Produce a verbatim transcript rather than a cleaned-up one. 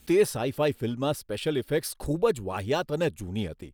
તે sci fi ફિલ્મમાં special effects ખૂબ જ વાહિયાત અને જૂની હતી.